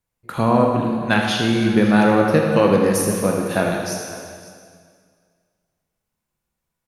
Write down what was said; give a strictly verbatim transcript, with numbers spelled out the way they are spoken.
کابل نقشه‌ای به مراتب قابل استفاده تر است.